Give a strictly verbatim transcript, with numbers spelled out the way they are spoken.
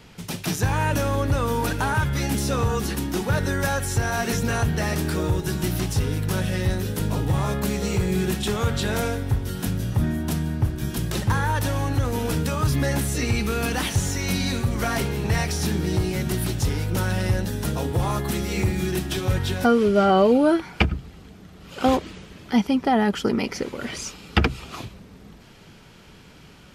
Cause I don't know what I've been told. The weather outside is not that cold. And if you take my hand, I'll walk with you to Georgia. And I don't know what those men see, but I see you right next to me. And if you take my hand, I'll walk with you to Georgia. Hello? Oh, I think that actually makes it worse.